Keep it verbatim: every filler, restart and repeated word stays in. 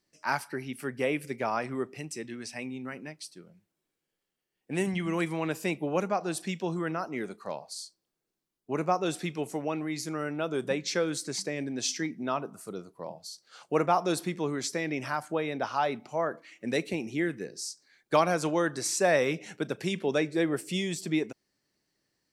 after he forgave the guy who repented who was hanging right next to him. And then you would even want to think, well, what about those people who are not near the cross? What about those people, for one reason or another, they chose to stand in the street, not at the foot of the cross? What about those people who are standing halfway into Hyde Park and they can't hear this? God has a word to say, but the people, they, they refuse to be at the